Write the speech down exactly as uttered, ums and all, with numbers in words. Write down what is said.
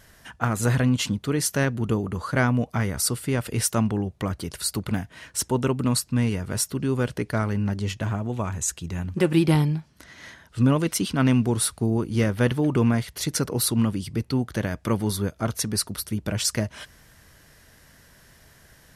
A zahraniční turisté budou do chrámu Hagia Sofia v Istanbulu platit vstupné. S podrobnostmi je ve studiu Vertikály Naděžda Hávová. Hezký den. Dobrý den. V Milovicích na Nymbursku je ve dvou domech třicet osm nových bytů, které provozuje arcibiskupství pražské.